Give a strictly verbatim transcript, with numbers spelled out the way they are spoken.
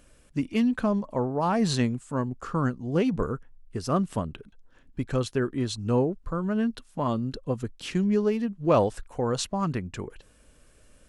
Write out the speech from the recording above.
The income arising from current labor is unfunded because there is no permanent fund of accumulated wealth corresponding to it.